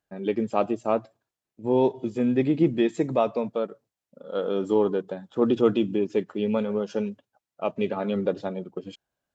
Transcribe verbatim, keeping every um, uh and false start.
लेकिन साथ ही साथ वो ज़िंदगी की बेसिक बातों पर अ, ज़ोर देते हैं। छोटी-छोटी बेसिक ह्यूमन इमोशन अपनी कहानियों में दर्शाने की कोशिश